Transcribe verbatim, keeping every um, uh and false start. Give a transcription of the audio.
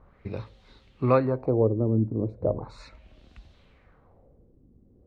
l'olla que guardava entre les cames.